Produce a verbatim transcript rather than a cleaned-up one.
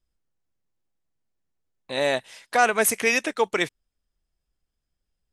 É, cara, mas você acredita que eu prefiro